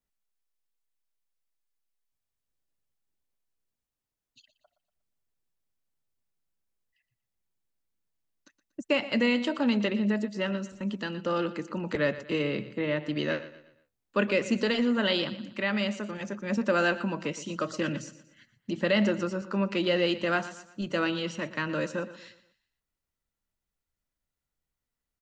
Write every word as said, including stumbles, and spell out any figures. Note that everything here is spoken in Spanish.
Es que, de hecho, con la inteligencia artificial nos están quitando todo lo que es como crea- eh, creatividad. Porque si tú le dices a la I A, créame esto, con eso, con eso, te va a dar como que cinco opciones diferentes. Entonces, como que ya de ahí te vas y te van a ir sacando eso.